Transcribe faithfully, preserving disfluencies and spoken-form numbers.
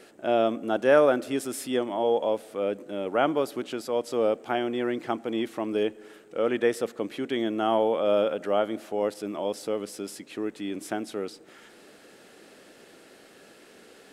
um, Nadell, and he's the C M O of uh, uh, Rambus, which is also a pioneering company from the early days of computing and now uh, a driving force in all services, security, and sensors.